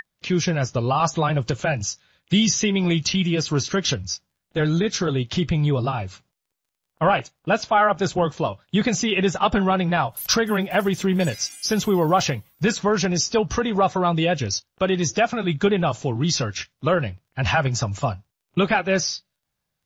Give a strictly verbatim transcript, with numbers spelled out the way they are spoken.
execution as the last line of defense. These seemingly tedious restrictions, they're literally keeping you alive. Alright, let's fire up this workflow. You can see it is up and running now, triggering every three minutes. Since we were rushing, this version is still pretty rough around the edges, but it is definitely good enough for research, learning, and having some fun. Look at this.